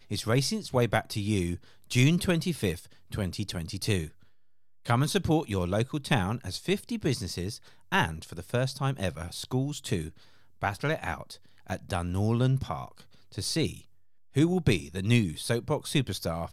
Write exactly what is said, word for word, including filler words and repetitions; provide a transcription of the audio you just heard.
is racing its way back to you June twenty-fifth, twenty twenty-two. Come and support your local town as fifty businesses and, for the first time ever, schools too, battle it out at Dunorlan Park to see who will be the new Soapbox superstar